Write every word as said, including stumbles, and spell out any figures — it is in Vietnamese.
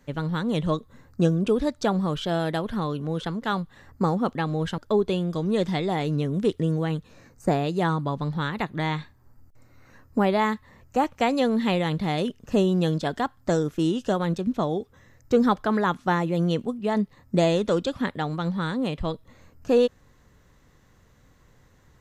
văn hóa nghệ thuật. Những chú thích trong hồ sơ đấu thầu mua sắm công, mẫu hợp đồng mua sắm ưu tiên cũng như thể lệ những việc liên quan sẽ do Bộ Văn hóa đặt ra. Ngoài ra, các cá nhân hay đoàn thể khi nhận trợ cấp từ phía cơ quan chính phủ, trường học công lập và doanh nghiệp quốc doanh để tổ chức hoạt động văn hóa nghệ thuật, khi